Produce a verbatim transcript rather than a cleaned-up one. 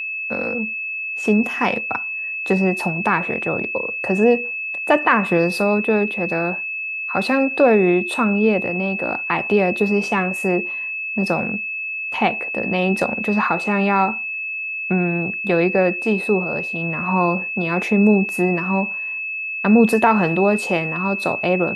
呃心态吧，就是从大学就有了。可是，在大学的时候，就会觉得好像对于创业的那个 idea，就是像是那种 tech 的那一种，就是好像要嗯有一个技术核心，然后你要去募资，然后啊募资到很多钱，然后走 A 轮。